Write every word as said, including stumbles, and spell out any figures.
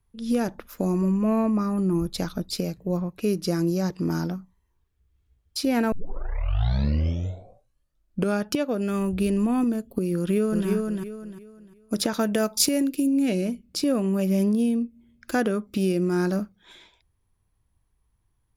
Yat fuomo mo ma onongo ocako cek woko ki ijang yat malo cene do atyeko nongo gin mo me kweyo ryona ocako dok cen ki nge ci ongwec anyim ka dong opye malo